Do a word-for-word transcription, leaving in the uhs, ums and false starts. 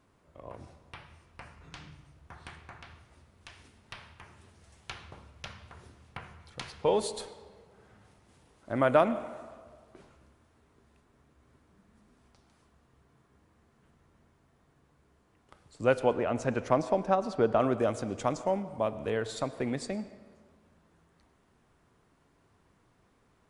Um, transposed. Am I done? So that's what the uncentered transform tells us. We're done with the uncentered transform, but there's something missing.